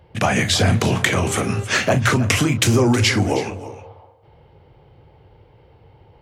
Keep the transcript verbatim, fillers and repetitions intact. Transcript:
By example, Kelvin, and complete the ritual.